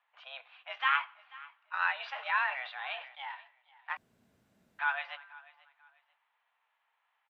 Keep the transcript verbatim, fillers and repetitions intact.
team. Is that, uh, you said the Islanders, right? Yeah. That's, oh, is it?